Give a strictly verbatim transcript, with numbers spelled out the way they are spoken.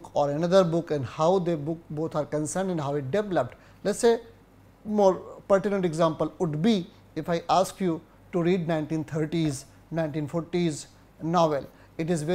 or another book and how they book both are concerned and how it developed. Let us say more pertinent example would be if I ask you to read nineteen thirties, nineteen forties novel. It is very